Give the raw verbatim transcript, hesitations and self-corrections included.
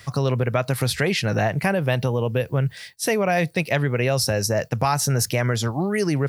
talk a little bit about the frustration of that and kind of vent a little bit when say what I think everybody else says, that the bots and the scammers are really ripping